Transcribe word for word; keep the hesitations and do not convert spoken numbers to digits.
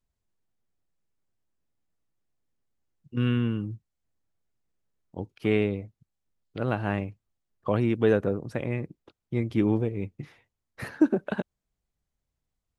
Ừm, ok, rất là hay. Có khi bây giờ tớ cũng sẽ nghiên cứu về